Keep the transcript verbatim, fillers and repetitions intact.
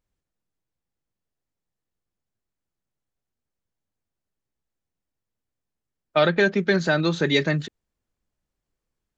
Ahora que lo estoy pensando, sería tan